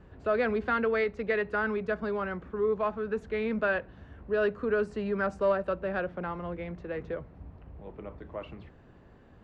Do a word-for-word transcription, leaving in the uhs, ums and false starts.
So again, we found a way to get it done. We definitely want to improve off of this game, but really kudos to UMass Lowell. I thought they had a phenomenal game today too. We'll open up the questions.